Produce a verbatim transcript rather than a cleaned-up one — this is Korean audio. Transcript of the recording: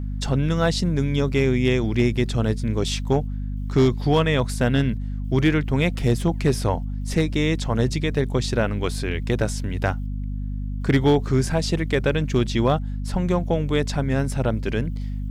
전능하신 능력에 의해 우리에게 전해진 것이고 그 구원의 역사는 우리를 통해 계속해서 세계에 전해지게 될 것이라는 것을 깨닫습니다. 그리고 그 사실을 깨달은 조지와 성경 공부에 참여한 사람들은